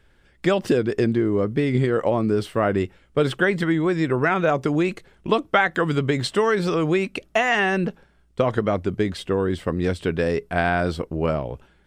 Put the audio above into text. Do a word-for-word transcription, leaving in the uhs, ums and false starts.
guilted into uh, being here on this Friday. But it's great to be with you to round out the week, look back over the big stories of the week, and talk about the big stories from yesterday as well.